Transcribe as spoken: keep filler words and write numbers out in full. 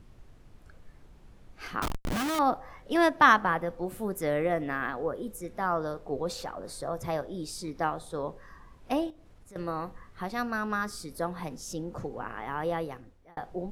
好，然后因为爸爸的不负责任啊，我一直到了国小的时候才有意识到说，哎，怎么好像妈妈始终很辛苦啊，然后要养呃我